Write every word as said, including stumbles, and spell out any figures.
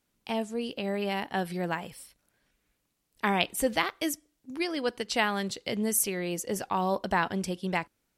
every area of your life. All right, so that is really what the challenge in this series is all about in Taking Back.